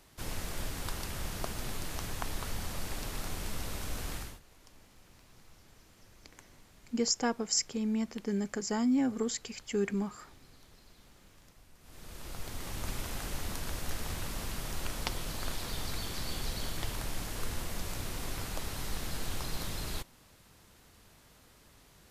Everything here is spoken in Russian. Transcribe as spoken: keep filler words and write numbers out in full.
Гестаповские методы наказания в русских тюрьмах.